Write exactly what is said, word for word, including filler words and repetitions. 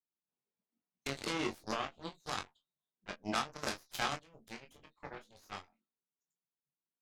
It is largely flat, but nonetheless challenging due to the corrosion side.